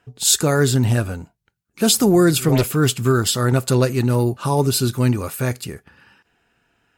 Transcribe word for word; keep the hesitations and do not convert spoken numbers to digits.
scars in heaven. Just the words from the first verse are enough to let you know how this is going to affect you.